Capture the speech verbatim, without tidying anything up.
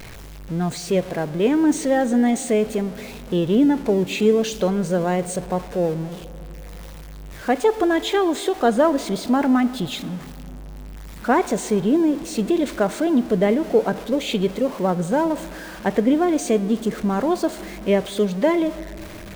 Но все проблемы, связанные с этим, Ирина получила, что называется, по полной. Хотя поначалу все казалось весьма романтичным. Катя с Ириной сидели в кафе неподалеку от площади трех вокзалов, отогревались от диких морозов и обсуждали